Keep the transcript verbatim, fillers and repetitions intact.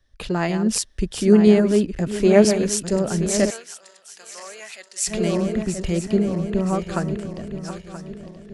client's pecuniary affairs were still unsettled. The lawyer had this claim to be taken into her confidence.